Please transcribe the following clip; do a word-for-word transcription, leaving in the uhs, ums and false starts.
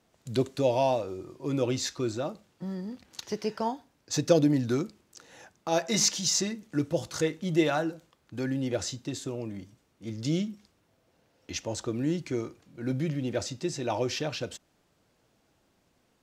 doctorat euh, honoris causa. Mmh. C'était quand? C'était en deux mille deux, a esquissé le portrait idéal de l'université selon lui. Il dit, et je pense comme lui, que le but de l'université, c'est la recherche absolue.